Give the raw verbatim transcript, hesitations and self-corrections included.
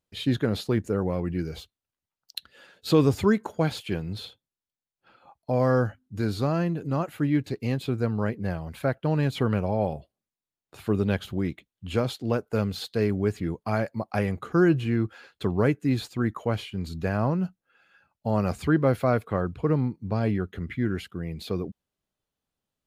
she's going to sleep there while we do this. So the three questions are designed not for you to answer them right now. In fact, don't answer them at all for the next week. Just let them stay with you. I, I encourage you to write these three questions down on a three by five card, put them by your computer screen so that